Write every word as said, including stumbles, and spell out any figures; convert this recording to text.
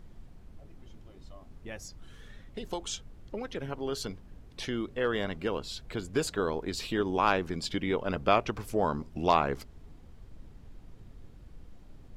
I think we should play a song. Yes. Hey, folks, I want you to have a listen to Ariana Gillis, because this girl is here live in studio and about to perform live.